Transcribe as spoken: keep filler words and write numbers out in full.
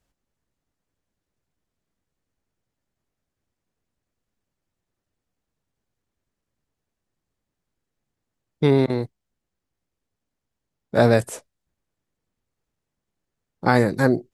Hmm, evet. Aynen. Hem